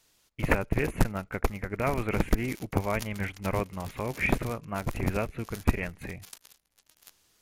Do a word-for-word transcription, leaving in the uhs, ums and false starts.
И, соответственно, как никогда возросли упования международного сообщества на активизацию Конференции.